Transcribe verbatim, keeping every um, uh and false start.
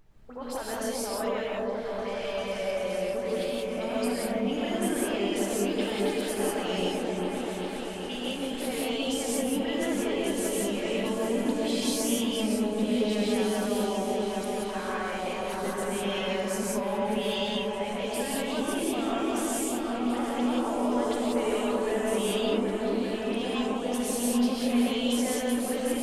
Gostar dessa história, é, porque mostra bem brasileiras, bem diferentes brasileiras, e referências bem brasileiras, assim, é muito bichinho, muito feijão, a desenho, essas comidas, a gente está aproximando, assim, pode ver o Brasil, tem uma coisa assim, diferente.